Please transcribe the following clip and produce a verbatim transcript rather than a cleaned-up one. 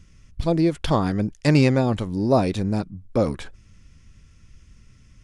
Plenty of time and any amount of light in that boat.